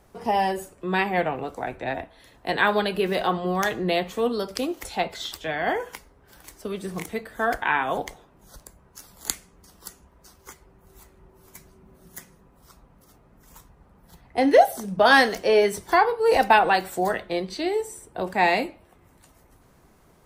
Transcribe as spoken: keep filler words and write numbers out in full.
because my hair don't look like that. And I want to give it a more natural looking texture. So we're just going to pick her out. And this bun is probably about like four inches, okay?